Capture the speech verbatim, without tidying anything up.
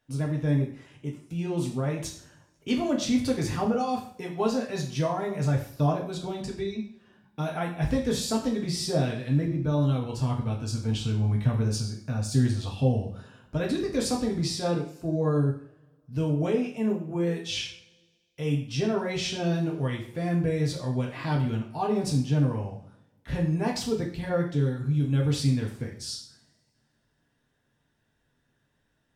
and everything. It feels right. Even when Chief took his helmet off, it wasn't as jarring as I thought it was going to be. Uh, I, I think there's something to be said, and maybe Bell and I will talk about this eventually when we cover this as a uh, series as a whole, but I do think there's something to be said for the way in which a generation or a fan base or what have you, an audience in general, connects with a character who you've never seen their face.